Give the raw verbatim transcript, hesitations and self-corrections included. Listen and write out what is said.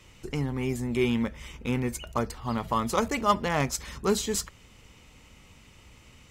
An amazing game, and it's a ton of fun. So I think up next, let's just